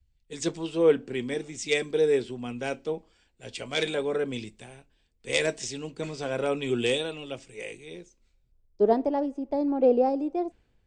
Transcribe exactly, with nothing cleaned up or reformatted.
Él se puso el primer diciembre de su mandato la chamarra y la gorra militar. Espérate, si nunca hemos agarrado ni ulera, no la friegues. Durante la visita en Morelia, el líder